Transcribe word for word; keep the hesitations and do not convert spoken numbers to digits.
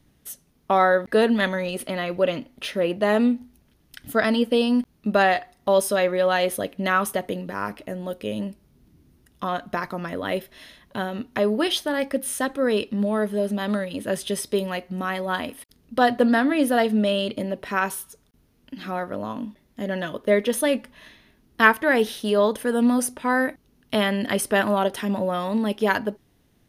are good memories and I wouldn't trade them for anything. But also I realized, like, now stepping back and looking on, back on my life, um, I wish that I could separate more of those memories as just being like my life. But the memories that I've made in the past, however long, I don't know, they're just like, after I healed for the most part and I spent a lot of time alone, like, yeah, the